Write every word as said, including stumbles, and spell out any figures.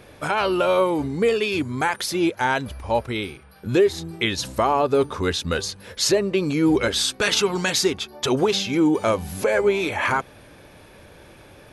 Hello, Millie, Maxie, and Poppy. This is Father Christmas, sending you a special message to wish you a very happy...